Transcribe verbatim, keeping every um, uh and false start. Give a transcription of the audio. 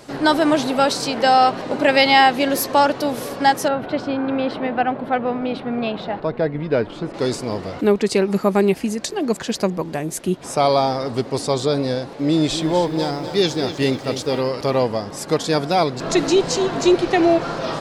Nowe możliwości do uprawiania wielu sportów, na co wcześniej nie mieliśmy warunków albo mieliśmy mniejsze. Tak jak widać, wszystko jest nowe. Nauczyciel wychowania fizycznego Krzysztof Bogdański. Sala, wyposażenie, mini siłownia, bieżnia piękna czterotorowa, skocznia w dal. Czy dzieci dzięki temu